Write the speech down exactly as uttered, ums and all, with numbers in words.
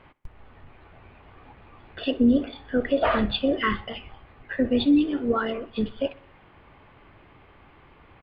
Techniques focus on two aspects: provisioning of water and fixed